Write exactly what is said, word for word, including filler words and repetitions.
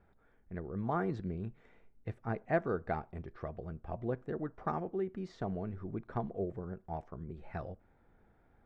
And it reminds me, if I ever got into trouble in public, there would probably be someone who would come over and offer me help.